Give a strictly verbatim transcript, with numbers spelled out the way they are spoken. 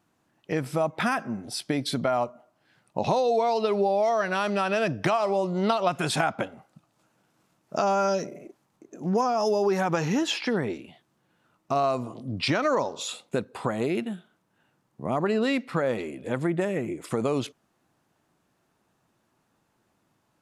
If uh, Patton speaks about a whole world at war and I'm not in it, God will not let this happen. Uh, well, well, we have a history of generals that prayed. Robert E. Lee prayed every day for those